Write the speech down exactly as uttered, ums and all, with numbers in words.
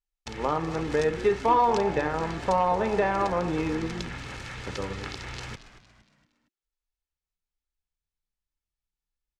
London Bridge is falling down, falling down on you. That's all it is.